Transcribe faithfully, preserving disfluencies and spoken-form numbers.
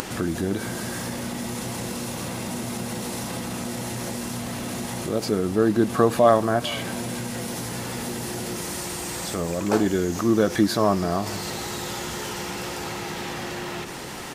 pretty good. So that's a very good profile match. So I'm ready to glue that piece on now.